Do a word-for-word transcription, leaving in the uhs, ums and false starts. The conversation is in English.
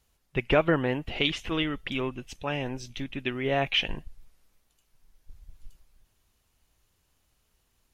The government hastily repealed its plans due to the reaction.